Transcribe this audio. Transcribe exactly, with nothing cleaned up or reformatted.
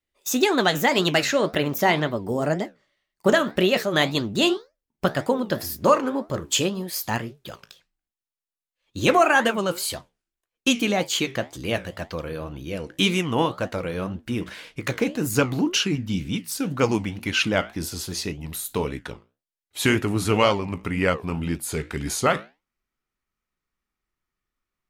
Сидел на вокзале небольшого провинциального города, куда он приехал на один день по какому-то вздорному поручению старой тетки. Его радовало все. И телячья котлета, которую он ел, и вино, которое он пил, и какая-то заблудшая девица в голубенькой шляпке за соседним столиком. Все это вызывало на приятном лице Колеса